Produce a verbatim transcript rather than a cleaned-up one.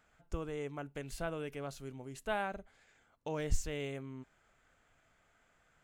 de mal pensado de que va a subir Movistar, o ese